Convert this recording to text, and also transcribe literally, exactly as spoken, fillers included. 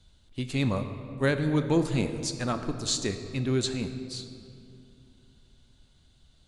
He came up, grabbed me with both hands, and I put the stick into his hands.